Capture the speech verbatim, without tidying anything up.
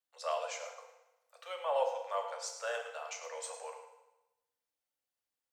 Zálešákom. A tu je malá ochutnávka z tém nášho rozhovoru.